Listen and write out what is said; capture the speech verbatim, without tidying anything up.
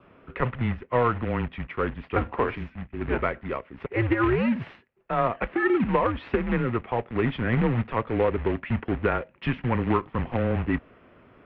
companies are going to try to start pushing people to go back to the office. And there is uh, a fairly large segment of the population. I know we talk a lot about people that just want to work from home. They